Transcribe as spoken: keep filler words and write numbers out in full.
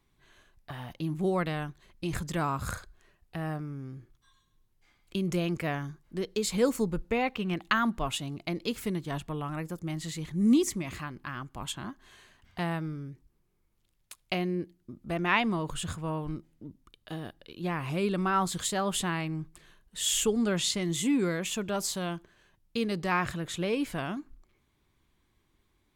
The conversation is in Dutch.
Uh, in woorden, in gedrag, um, in denken. Er is heel veel beperking en aanpassing. En ik vind het juist belangrijk dat mensen zich niet meer gaan aanpassen. Um, en bij mij mogen ze gewoon uh, ja, helemaal zichzelf zijn zonder censuur, zodat ze in het dagelijks leven